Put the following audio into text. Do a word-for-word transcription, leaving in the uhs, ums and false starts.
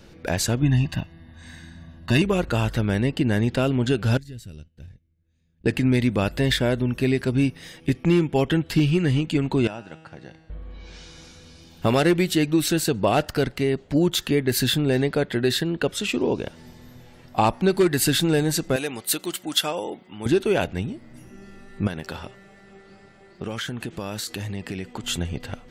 ऐसा भी नहीं था। कई बार कहा था मैंने कि नैनीताल मुझे घर जैसा लगता है, लेकिन मेरी बातें शायद उनके लिए कभी इतनी इंपॉर्टेंट थी ही नहीं कि उनको याद रखा जाए। हमारे बीच एक दूसरे से बात करके पूछ के डिसीजन लेने का ट्रेडिशन कब से शुरू हो गया? आपने कोई डिसीजन लेने से पहले मुझसे कुछ पूछा हो? मुझे तो याद नहीं है, मैंने कहा। रोशन के पास कहने के लिए कुछ नहीं था।